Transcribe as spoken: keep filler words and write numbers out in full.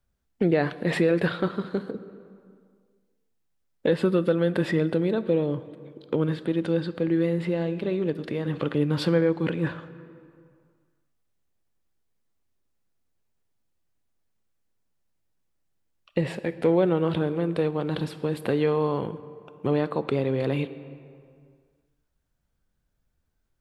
Ya, es cierto. Eso es totalmente cierto, mira, pero un espíritu de supervivencia increíble tú tienes, porque no se me había ocurrido. Exacto, bueno, no, realmente buena respuesta. Yo me voy a copiar y voy a elegir